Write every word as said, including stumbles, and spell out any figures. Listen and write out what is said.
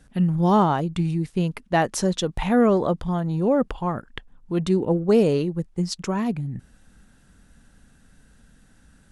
And why do you think that such a peril upon your part would do away with this dragon?"